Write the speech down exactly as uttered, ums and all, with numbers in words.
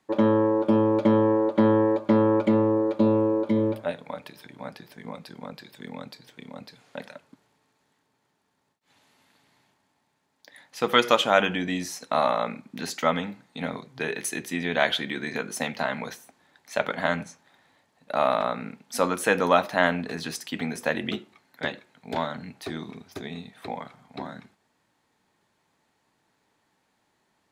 Right, one, two, three, one, two, three, one, two, one, two, three, one, two, three, one, two, like that. So first I'll show how to do these um, just drumming. You know, the, it's it's easier to actually do these at the same time with separate hands. Um, so let's say the left hand is just keeping the steady beat, right? One, two, three, four, one.